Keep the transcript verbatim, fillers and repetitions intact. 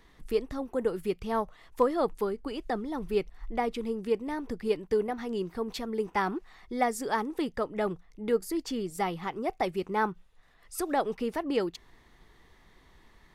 Viễn thông Quân đội Việt Theo phối hợp với Quỹ Tấm Lòng Việt, Đài Truyền hình Việt Nam thực hiện từ năm hai nghìn không trăm lẻ tám là dự án vì cộng đồng được duy trì dài hạn nhất tại Việt Nam. Xúc động khi phát biểu